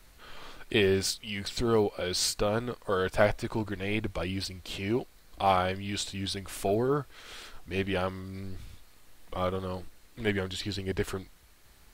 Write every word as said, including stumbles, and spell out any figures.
is you throw a stun or a tactical grenade by using Q. I'm used to using four. Maybe I'm, I don't know, maybe I'm just using a different